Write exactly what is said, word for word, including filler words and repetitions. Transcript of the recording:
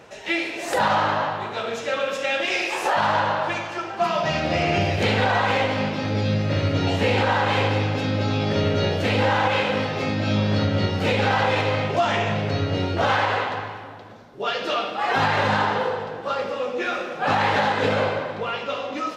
Why don't you? Why don't you?